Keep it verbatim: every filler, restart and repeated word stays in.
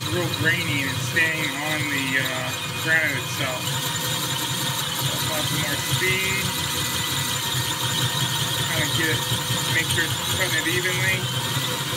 real grainy and it's staying on the uh, granite itself. Apply some more speed. Kind of get it, make sure it's cutting it evenly.